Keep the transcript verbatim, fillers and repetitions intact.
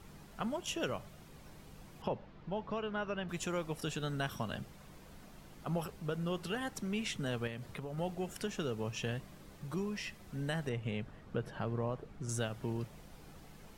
اما چرا؟ خب ما کار نداریم که چرا گفته شده نخوانیم، اما به ندرت میشنویم که با ما گفته شده باشه گوش ندهیم به تورات، زبور